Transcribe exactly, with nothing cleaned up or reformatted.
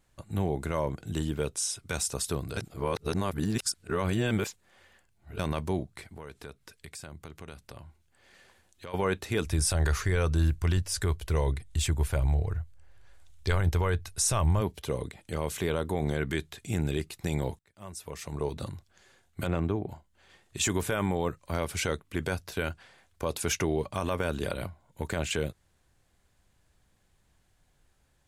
några av livets bästa stunder. Denna bok varit ett exempel på detta. Jag har varit heltidsengagerad i politiska uppdrag i tjugofem år. Det har inte varit samma uppdrag. Jag har flera gånger bytt inriktning och ansvarsområden. Men ändå. I tjugofem år har jag försökt bli bättre på att förstå alla väljare och kanske